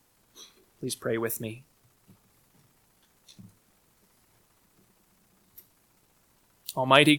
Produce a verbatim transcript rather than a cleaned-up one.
Please pray with me. Almighty